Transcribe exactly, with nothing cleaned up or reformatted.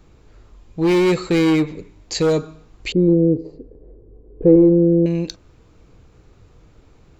We have the pin, pin